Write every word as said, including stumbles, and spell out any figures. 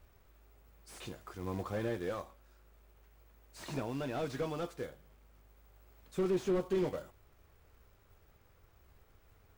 好きな車も買えないでよ、好きな女に会う時間もなくて、それで一生終わっていいのかよ。